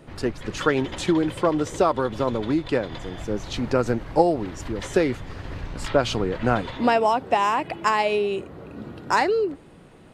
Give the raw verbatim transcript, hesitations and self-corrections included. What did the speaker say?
Takes the train to and from the suburbs on the weekends and says she doesn't always feel safe, especially at night. My walk back, I, I'm